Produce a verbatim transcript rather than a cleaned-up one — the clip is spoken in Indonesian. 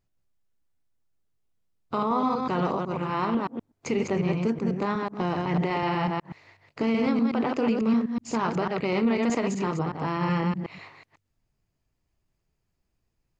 Oh, kalau orang ceritanya itu tentang eh, ada kayaknya empat atau lima sahabat, kayaknya mereka saling sahabatan.